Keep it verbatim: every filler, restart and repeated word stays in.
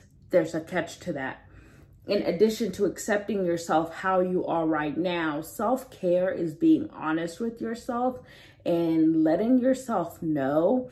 there's a catch to that. In addition to accepting yourself how you are right now, self-care is being honest with yourself and letting yourself know